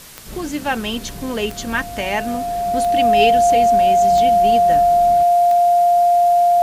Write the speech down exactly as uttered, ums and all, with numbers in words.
exclusivamente com leite materno nos primeiros seis meses de vida.